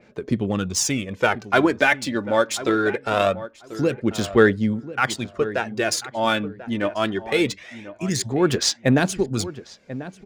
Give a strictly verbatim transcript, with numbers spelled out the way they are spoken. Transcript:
that people wanted to see. In fact, I went back to your March third uh, clip, which is where you actually put that desk on, you know, on your page. It is gorgeous, and that's what was